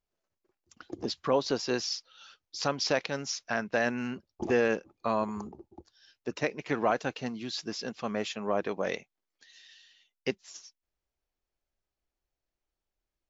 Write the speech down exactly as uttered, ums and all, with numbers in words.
this processes some seconds, and then the um, the technical writer can use this information right away. It's